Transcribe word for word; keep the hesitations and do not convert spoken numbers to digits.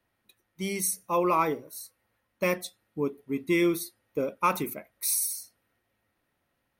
these outliers that would reduce the artifacts.